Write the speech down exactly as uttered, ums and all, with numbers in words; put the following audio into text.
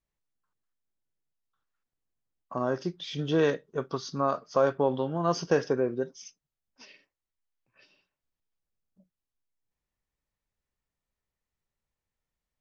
Analitik düşünce yapısına sahip olduğumu nasıl test edebiliriz?